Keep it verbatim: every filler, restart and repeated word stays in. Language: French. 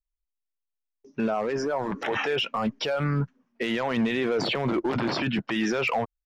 La réserve protège un kham ayant une élévation de au-dessus du paysage environnant.